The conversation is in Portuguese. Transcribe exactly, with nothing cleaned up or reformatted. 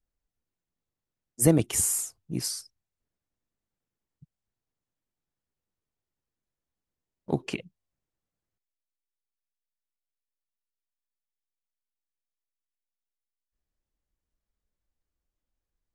Zemeckis. Isso. O quê?